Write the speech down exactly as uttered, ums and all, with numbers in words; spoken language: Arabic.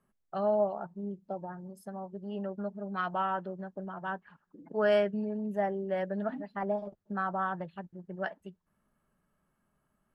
اه اكيد طبعا لسه موجودين، وبنخرج مع بعض وبناكل مع بعض، وبننزل بنروح رحلات مع بعض لحد دلوقتي.